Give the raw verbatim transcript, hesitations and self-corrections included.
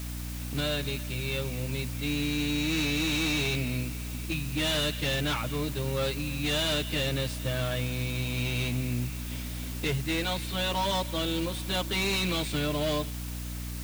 مالك يوم الدين إياك نعبد وإياك نستعين اهدنا الصراط المستقيم صراط